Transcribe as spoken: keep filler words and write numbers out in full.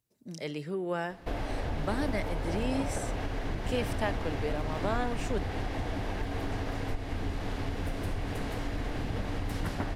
اللي هو بانا إدريس كيف تاكل برمضان وشو